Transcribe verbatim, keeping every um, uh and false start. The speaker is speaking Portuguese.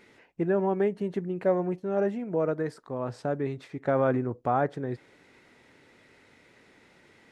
E normalmente a gente brincava muito na hora de ir embora da escola, sabe? A gente ficava ali no pátio, né?